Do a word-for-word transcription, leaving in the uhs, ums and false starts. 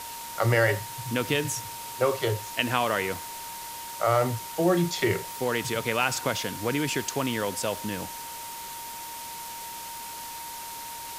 I'm married. No kids? No kids. And how old are you? I'm forty-two. forty-two. Okay, last question. What do you wish your twenty-year-old self knew?